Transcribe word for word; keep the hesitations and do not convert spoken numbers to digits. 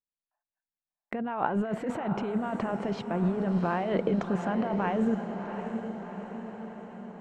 Genau, also es ist ein Thema tatsächlich bei jedem, weil interessanterweise